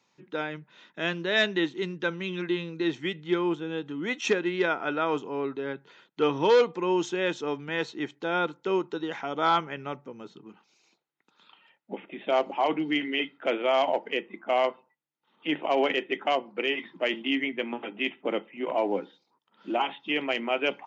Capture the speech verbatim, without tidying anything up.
time, and then there's intermingling, there's videos, and which Sharia allows all that. The whole process of mass iftar totally haram and not permissible. Mufti Saab, how do we make qaza of i'tikaf if our i'tikaf breaks by leaving the masjid for a few hours? Last year my mother